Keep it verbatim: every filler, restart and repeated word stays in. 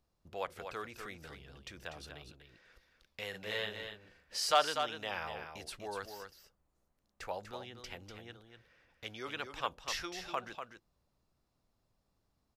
bought for thirty-three million dollars in two thousand eight, and then suddenly now it's worth twelve million dollars, ten million dollars, and you're going to pump two hundred